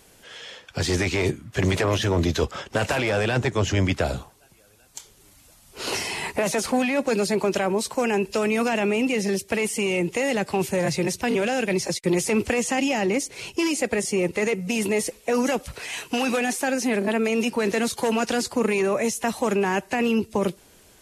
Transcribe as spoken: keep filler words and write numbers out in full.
Así es de que, permítame un segundito. Natalia, adelante con su invitado. Gracias, Julio. Pues nos encontramos con Antonio Garamendi, es el presidente de la Confederación Española de Organizaciones Empresariales y vicepresidente de Business Europe. Muy buenas tardes, señor Garamendi. Cuéntenos cómo ha transcurrido esta jornada tan importante